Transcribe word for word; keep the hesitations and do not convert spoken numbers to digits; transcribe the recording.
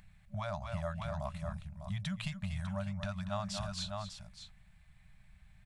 Well, he argued, you do keep me here writing deadly nonsense.